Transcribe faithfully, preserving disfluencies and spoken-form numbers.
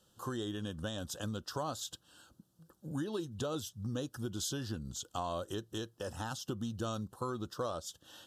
create in advance, and the trust really does make the decisions. Uh, it, it, it has to be done per the trust.